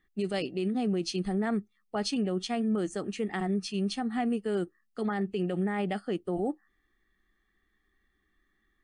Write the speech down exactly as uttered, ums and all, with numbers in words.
Như vậy, đến ngày mười chín tháng năm, quá trình đấu tranh mở rộng chuyên án chín trăm hai mươi G, Công an tỉnh Đồng Nai đã khởi tố